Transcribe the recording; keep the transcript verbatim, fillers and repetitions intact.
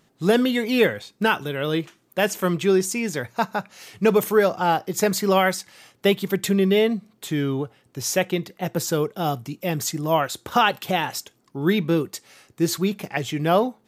Lend me your ears. Not literally. That's from Julius Caesar. No, but for real, uh, it's M C Lars. Thank you for tuning in to the second episode of the M C Lars podcast reboot. This week, as you know,